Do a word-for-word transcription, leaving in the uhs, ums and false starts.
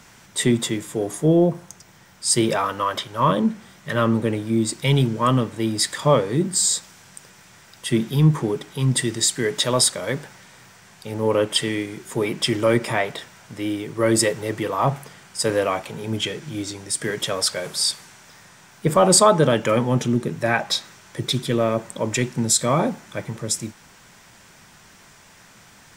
two two four four, C R ninety-nine, and I'm going to use any one of these codes to input into the Spirit telescope in order to for it to locate the Rosette Nebula so that I can image it using the Spirit telescopes. If I decide that I don't want to look at that particular object in the sky, I can press the